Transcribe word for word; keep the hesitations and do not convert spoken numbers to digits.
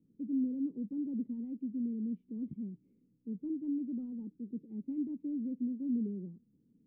लेकिन मेरे में ओपन का दिखा रहा है क्योंकि मेरे में इंस्टॉल है। ओपन करने के बाद आपको कुछ ऐसा इंटरफेस देखने को मिलेगा।